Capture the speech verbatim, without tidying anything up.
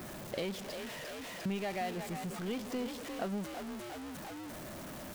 echt mega geil ist. Es ist richtig, also